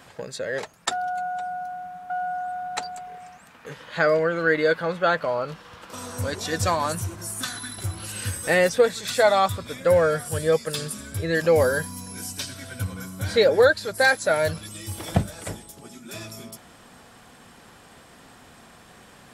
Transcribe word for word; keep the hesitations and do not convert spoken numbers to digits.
One second. However, the radio comes back on, which it's on, and it's supposed to shut off with the door when you open either door. See, it works with that side.